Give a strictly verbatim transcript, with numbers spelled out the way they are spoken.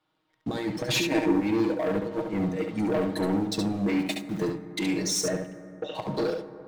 My impression after reading the article is that you are going to make the dataset public.